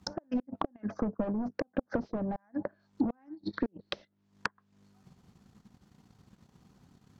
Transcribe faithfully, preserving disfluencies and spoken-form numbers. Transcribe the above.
salir con el futbolista profesional Wayne Gretzky.